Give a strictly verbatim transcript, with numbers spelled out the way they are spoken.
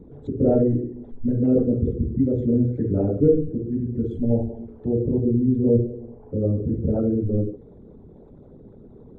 se pravi mednarodna perspektiva slovenske glasbe. Kot vidite, smo to okroglo mizo uh, pripravili v